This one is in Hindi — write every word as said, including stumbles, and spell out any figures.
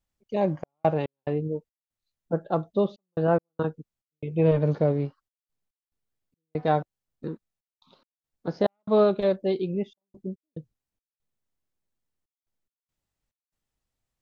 क्या गा रहे हैं यार ये लोग। बट अब तो मजाक बना के इंडियन आइडल का भी, ये क्या करते हैं। वैसे आप क्या कहते हैं इंग्लिश?